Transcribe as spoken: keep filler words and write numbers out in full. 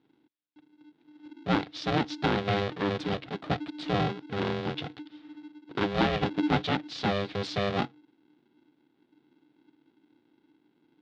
Right, so let's dive in and take a quick tour of our project. I've loaded up the project so you can see that.